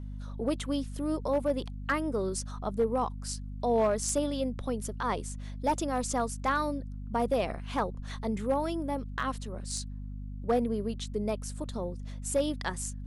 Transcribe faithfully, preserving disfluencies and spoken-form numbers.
which we threw over the angles of the rocks or salient points of ice, letting ourselves down by their help and drawing them after us when we reached the next foothold, saved us